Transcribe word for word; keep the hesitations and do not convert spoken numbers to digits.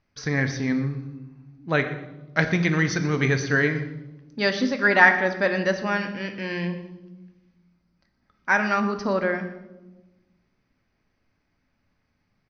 thing I've seen. Like, I think in recent movie history. Yo, she's a great actress, but in this one, mm-mm. I don't know who told her.